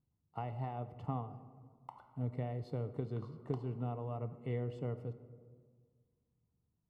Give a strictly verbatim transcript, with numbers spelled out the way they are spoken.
I have time. Okay, so because there's, because there's not a lot of air surface.